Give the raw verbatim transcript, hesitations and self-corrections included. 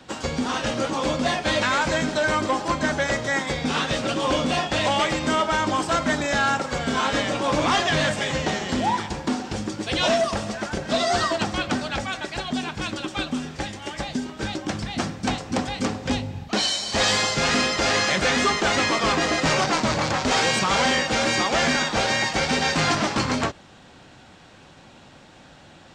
Adentro de Cojutepeque. Adentro de Cojutepeque. Adentro de Cojutepeque. Hoy no vamos a pelear. Adentro de Cojutepeque. Señores, todos con las palmas, con las palmas, queremos ver las palmas, las palmas. Este es un plato, papá. Esa buena, esa buena.